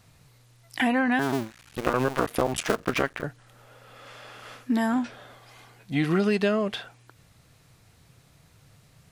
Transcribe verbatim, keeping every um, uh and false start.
I don't know. You don't remember a film strip projector? No. You really don't?